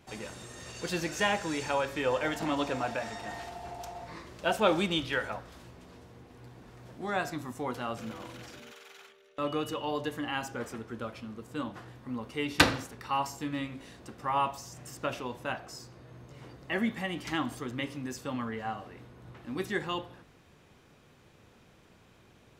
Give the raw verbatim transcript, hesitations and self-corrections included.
again. Which is exactly how I feel every time I look at my bank account. That's why we need your help. We're asking for four thousand dollars. I'll go to all different aspects of the production of the film, from locations, to costuming, to props, to special effects. Every penny counts towards making this film a reality. And with your help,